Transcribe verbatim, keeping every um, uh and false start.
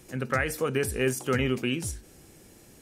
and the price for this is twenty rupees.